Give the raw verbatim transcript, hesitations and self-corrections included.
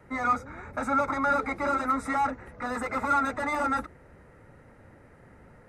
Eso es lo primero que quiero denunciar, que desde que fueron detenidos...